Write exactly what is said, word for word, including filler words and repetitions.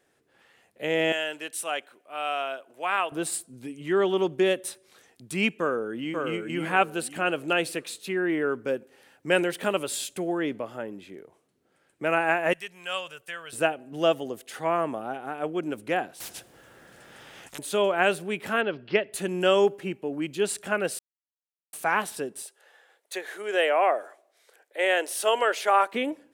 And it's like, uh, wow, this you're a little bit deeper. You, you, you have this kind of nice exterior, but man, there's kind of a story behind you. Man, I, I didn't know that there was that level of trauma. I, I wouldn't have guessed. And so as we kind of get to know people, we just kind of see facets to who they are. And some are shocking,